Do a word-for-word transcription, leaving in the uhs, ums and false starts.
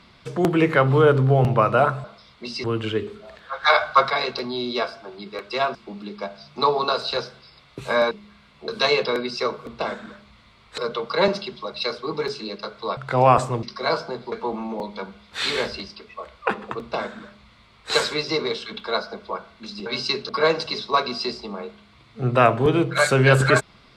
Республика будет бомба, да? Будет жить. Пока, пока это не ясно, не Вердянск, республика. Но у нас сейчас э, до этого висел так, это украинский флаг, сейчас выбросили этот флаг. Классно. Красный флаг, по-моему, там, и российский флаг. Вот так. Сейчас везде вешают красный флаг. Везде. Висит украинские флаги, все снимают. Да, будет советский